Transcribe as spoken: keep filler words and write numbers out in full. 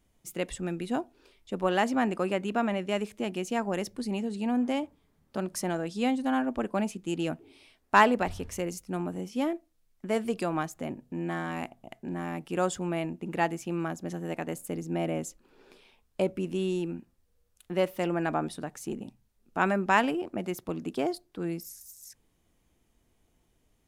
στρέψουμε πίσω. Και πολλά σημαντικό, γιατί είπαμε είναι διαδικτυακές οι αγορές που συνήθως γίνονται των ξενοδοχείων και των αεροπορικών εισιτήριων. Πάλι υπάρχει εξαίρεση στην νομοθεσία. Δεν δικαιούμαστε να, να ακυρώσουμε την κράτησή μας μέσα σε δεκατέσσερις μέρες επειδή δεν θέλουμε να πάμε στο ταξίδι. Πάμε πάλι με τις πολιτικές του